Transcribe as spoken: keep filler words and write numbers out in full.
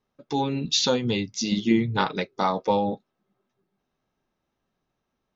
一般雖未至於壓力爆煲